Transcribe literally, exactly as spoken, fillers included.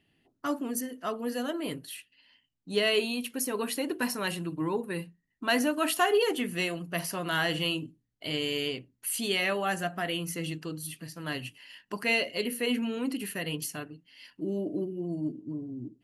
alguns, alguns elementos. E aí, tipo assim, eu gostei do personagem do Grover, mas eu gostaria de ver um personagem é, fiel às aparências de todos os personagens. Porque ele fez muito diferente, sabe? O,